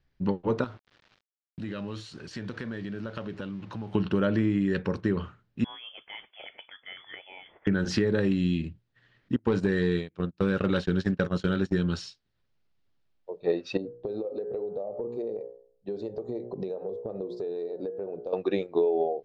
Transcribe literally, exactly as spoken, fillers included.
Bogotá. Digamos, siento que Medellín es la capital como cultural y deportiva, y financiera y, y pues de pronto de relaciones internacionales y demás. Ok, sí, pues lo- le preguntaba porque yo siento que, digamos, cuando usted le pregunta a un gringo